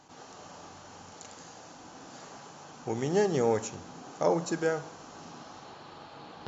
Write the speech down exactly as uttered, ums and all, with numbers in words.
у меня не очень а у тебя